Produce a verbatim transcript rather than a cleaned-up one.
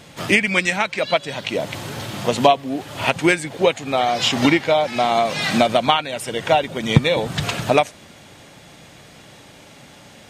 ili mwenye haki apate haki yake, kwa sababu hatuwezi kuwa tunashughulika na, na dhamana ya serikali kwenye eneo halafu